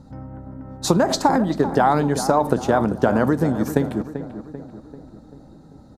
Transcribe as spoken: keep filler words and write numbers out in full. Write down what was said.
So next time you get down on yourself that you haven't done everything you think you